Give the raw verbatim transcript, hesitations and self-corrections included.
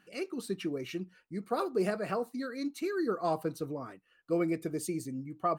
ankle situation, you probably have a healthier interior offensive line going into the season. You probably